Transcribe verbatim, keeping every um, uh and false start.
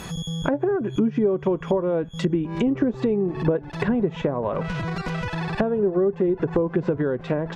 I found Ushio Totora to be interesting, but kinda shallow. Having to rotate the focus of your attacks